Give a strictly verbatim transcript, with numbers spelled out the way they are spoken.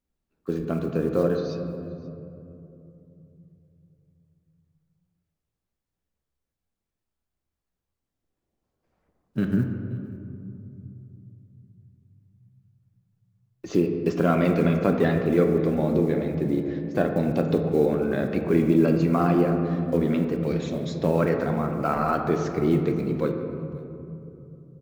Così tanto territorio, sì, sì. Mhm. Sì, estremamente, ma infatti anche lì ho avuto modo ovviamente di stare a contatto con eh, piccoli villaggi Maya, ovviamente poi sono storie tramandate, scritte, quindi poi